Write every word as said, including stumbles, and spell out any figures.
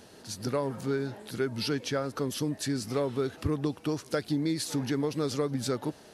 Zdrowy tryb życia, konsumpcję zdrowych produktów w takim miejscu, gdzie można zrobić zakup.